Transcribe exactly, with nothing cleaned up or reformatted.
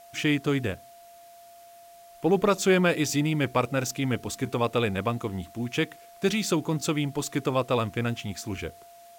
Vše to jde. Spolupracujeme i s jinými partnerskými poskytovateli nebankovních půjček, kteří jsou koncovým poskytovatelem finančních služeb.